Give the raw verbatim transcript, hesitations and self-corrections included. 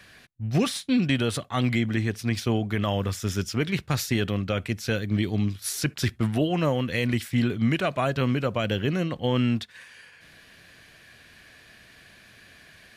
wussten die das angeblich jetzt nicht so genau, dass das jetzt wirklich passiert. Und da geht's ja irgendwie um siebzig Bewohner und ähnlich viel Mitarbeiter und Mitarbeiterinnen. Und